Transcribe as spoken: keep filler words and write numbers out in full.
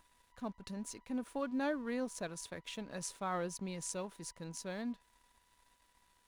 competence, it can afford no real satisfaction as far as mere self is concerned.